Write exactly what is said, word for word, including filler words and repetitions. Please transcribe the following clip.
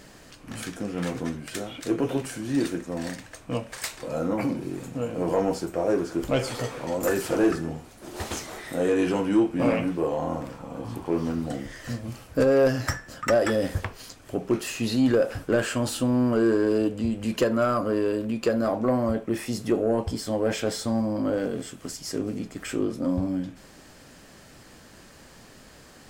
C'est quand j'ai entendu ça. Il n'y a pas trop de fusils, effectivement. Non. Bah non, mais... ouais. Vraiment c'est pareil, parce que ouais, ça. On a les falaises, nous. Il y a les gens du haut, puis les ouais. gens du bas. Hein. C'est pas le même monde. Mm-hmm. euh, bah, y a... À propos de fusil, la, la chanson euh, du, du canard euh, du canard blanc avec le fils du roi qui s'en va chassant, euh, je sais pas si ça vous dit quelque chose, non?